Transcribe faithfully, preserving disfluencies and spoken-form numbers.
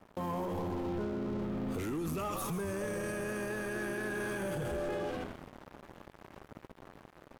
رو زخم